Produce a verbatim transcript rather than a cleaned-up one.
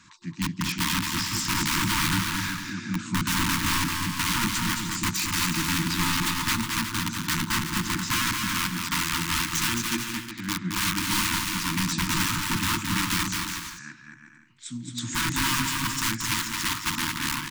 die, die, die zu, zu